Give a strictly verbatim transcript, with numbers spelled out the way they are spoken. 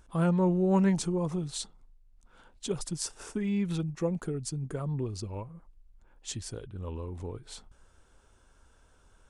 I am a warning to others, just as thieves and drunkards and gamblers are," she said in a low voice.